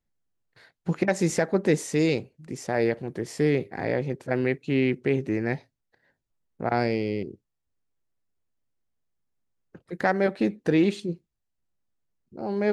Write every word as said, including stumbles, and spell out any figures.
Porque assim, se acontecer, isso aí acontecer, aí a gente vai meio que perder, né? Vai ficar meio que triste. Não, meio